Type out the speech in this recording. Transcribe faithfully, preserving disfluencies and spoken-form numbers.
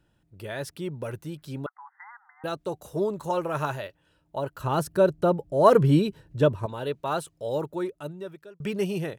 Gas की बढ़ती कीमतों से मेरा तो खून खौल रहा है और खासकर तब और भी जब हमारे पास और कोई अन्य विकल्प भी नहीं है।